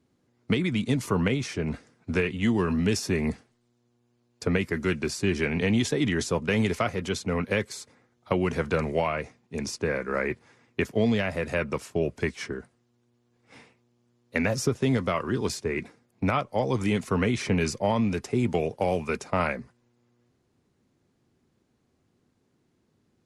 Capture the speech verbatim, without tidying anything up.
maybe the information that you were missing to make a good decision. And you say to yourself, dang it, if I had just known X, I would have done Y instead, right? If only I had had the full picture. And that's the thing about real estate. Not all of the information is on the table all the time.